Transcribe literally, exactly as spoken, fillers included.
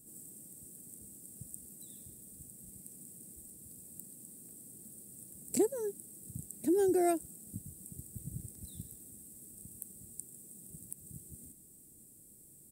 Come on. Come on, girl.